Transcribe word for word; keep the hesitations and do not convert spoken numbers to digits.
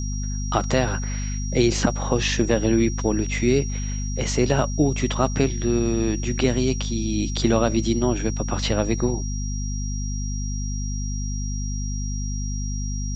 à terre et il s'approche vers lui pour le tuer. Et c'est là où tu te rappelles de, du guerrier qui, qui leur avait dit non, je vais pas partir avec vous.